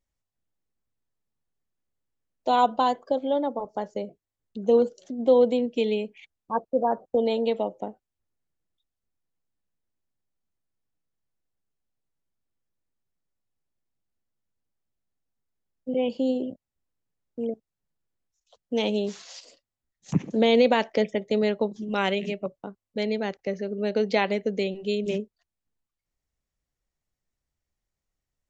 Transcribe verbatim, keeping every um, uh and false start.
तो आप बात कर लो ना पापा से। दो दो दिन के लिए आपकी बात सुनेंगे पापा। नहीं। न- नहीं, मैं नहीं बात कर सकती, मेरे को मारेंगे पापा। मैं नहीं बात कर सकती, मेरे को जाने तो देंगे ही नहीं।